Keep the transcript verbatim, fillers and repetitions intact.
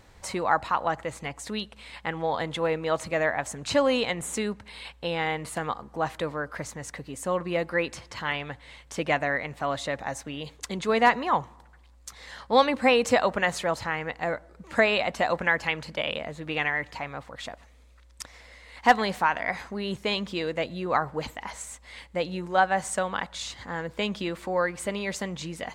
to our potluck this next week, and we'll enjoy a meal together of some chili and soup and some leftover Christmas cookies. So it'll be a great time together in fellowship as we enjoy that meal. Well, let me pray to open us real time, uh, pray to open our time today as we begin our time of worship. Heavenly Father, we thank you that you are with us, that you love us so much. Um, thank you for sending your son Jesus